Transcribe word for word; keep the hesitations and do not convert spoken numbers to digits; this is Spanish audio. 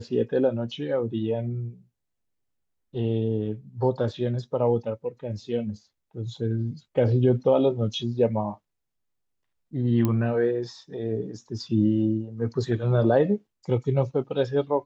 siete de la noche habrían eh, votaciones para votar por canciones. Entonces, casi yo todas las noches llamaba. Y una vez, eh, este sí me pusieron al aire. Creo que no fue para ese rock